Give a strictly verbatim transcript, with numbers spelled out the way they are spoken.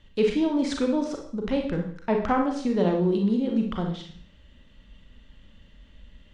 If he only scribbles the paper, I promise you that I will immediately punish him.